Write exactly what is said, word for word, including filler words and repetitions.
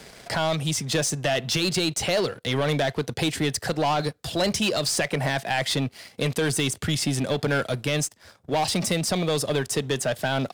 com, he suggested that J J Taylor, a running back with the Patriots, could log plenty of second half action in Thursday's preseason opener against Washington. Some of those other tidbits I found